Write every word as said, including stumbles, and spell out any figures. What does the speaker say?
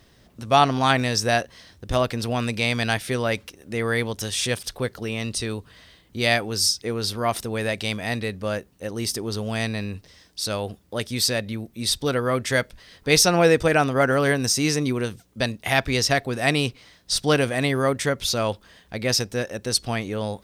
The bottom line is that the Pelicans won the game, and I feel like they were able to shift quickly into, yeah, it was it was rough the way that game ended, but at least it was a win. And so, like you said, you, you split a road trip. Based on the way they played on the road earlier in the season, you would have been happy as heck with any split of any road trip. So I guess at the, at this point, you'll